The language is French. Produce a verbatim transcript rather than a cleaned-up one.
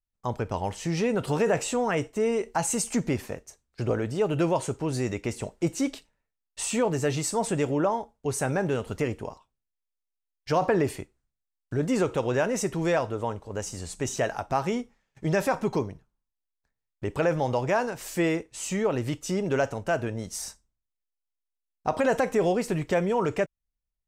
En préparant le sujet, notre rédaction a été assez stupéfaite, je dois le dire, de devoir se poser des questions éthiques sur des agissements se déroulant au sein même de notre territoire. Je rappelle les faits. Le dix octobre dernier s'est ouvert devant une cour d'assises spéciale à Paris une affaire peu commune. Les prélèvements d'organes faits sur les victimes de l'attentat de Nice. Après l'attaque terroriste du camion le quatre